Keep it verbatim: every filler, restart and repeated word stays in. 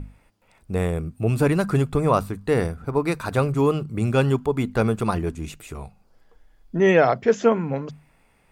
네, 몸살이나 근육통이 왔을 때 회복에 가장 좋은 민간요법이 있다면 좀 알려주십시오. 네, 앞에서 몸